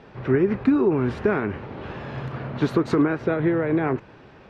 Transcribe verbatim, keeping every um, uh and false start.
pretty cool when it's done. Just looks a mess out here right now.